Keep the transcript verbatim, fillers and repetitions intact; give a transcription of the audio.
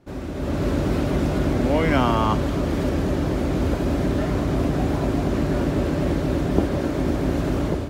ごいな。